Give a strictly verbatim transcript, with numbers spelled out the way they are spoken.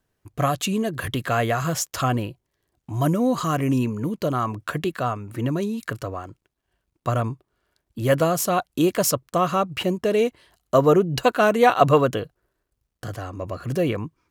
प्राचीनघटिकायाः स्थाने मनोहारिणीं नूतनां घटिकां विनिमयीकृतवान्, परं यदा सा एकसप्ताहाभ्यन्तरे अवरुद्धकार्या अभवत् तदा मम हृदयं